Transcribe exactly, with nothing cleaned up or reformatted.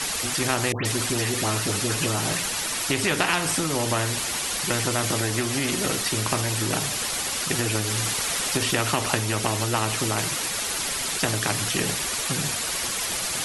其他那天就是一把手就出来，也是有在暗示我们人生当中的忧郁的情况那样子啊，有些人就需要靠朋友把我们拉出来，这样的感觉。嗯